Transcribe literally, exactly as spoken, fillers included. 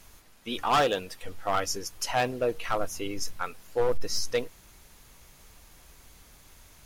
The island comprises ten localities and four distinct